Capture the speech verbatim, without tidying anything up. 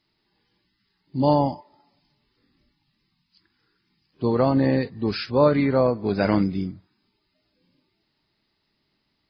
ما دوران دشواری را گذراندیم.